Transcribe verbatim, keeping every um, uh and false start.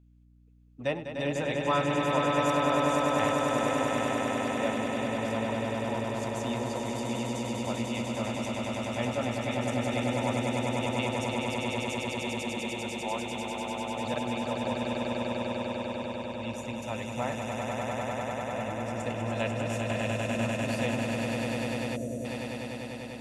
Then there is a requirement for customers that they are looking for someone with four to six years of experience in quality assurance, hands-on experience in quality quality testing, a small team, agile methodology. These things are required. And this is the email address. And you send